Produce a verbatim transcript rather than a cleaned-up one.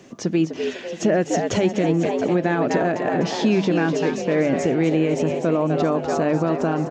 to be t- t- taken without a, a huge amount of experience. It really is a full-on job, so well done.